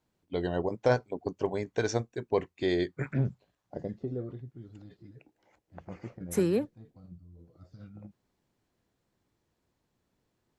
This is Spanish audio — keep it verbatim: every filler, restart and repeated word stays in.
Lo que me cuentas lo encuentro muy interesante porque acá en Chile, por ejemplo, yo soy de Chile, entonces Sí, generalmente cuando hacen